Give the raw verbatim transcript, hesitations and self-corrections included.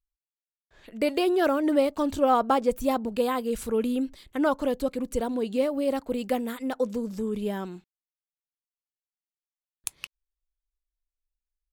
Ndindi Nyoro niwe controller wa budget ya mbunge ya gĩbũrũri na no akoretwo akĩrutĩra mũingĩ wĩra kũringana na ũthuthuria.